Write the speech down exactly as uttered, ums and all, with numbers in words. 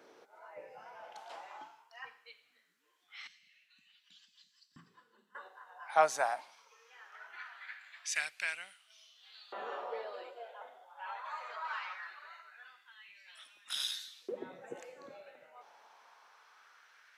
How's that? Is that better?